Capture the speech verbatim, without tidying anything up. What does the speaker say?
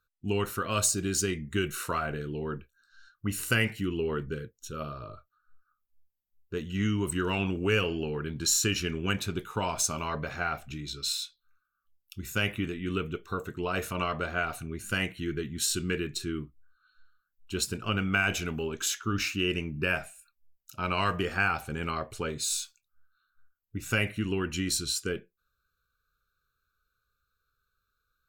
Lord, for us, it is a Good Friday, Lord. We thank you, Lord, that uh, that you of your own will, Lord, and decision went to the cross on our behalf, Jesus. We thank you that you lived a perfect life on our behalf, and we thank you that you submitted to just an unimaginable, excruciating death on our behalf and in our place. We thank you, Lord Jesus, that